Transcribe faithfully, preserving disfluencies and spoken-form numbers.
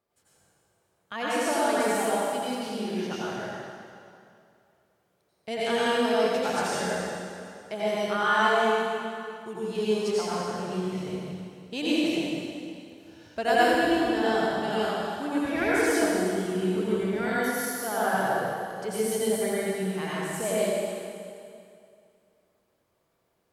I saw myself in a teenage daughter, and I know I trust her, and I would be able to tell her anything, anything. But other people, no, no. When your parents don't believe you, when your parents uh, dismiss everything you have to say,